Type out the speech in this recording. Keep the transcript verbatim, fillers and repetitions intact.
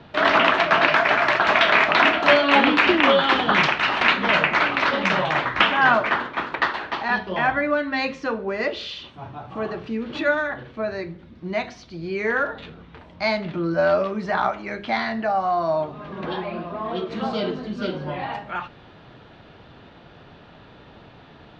So, everyone makes a wish for the future, for the next year, and blows out your candle. Wait, two seconds, two seconds.